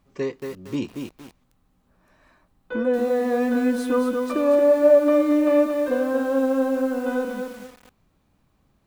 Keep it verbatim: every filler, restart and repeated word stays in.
te B. Pleni so cieli et terra,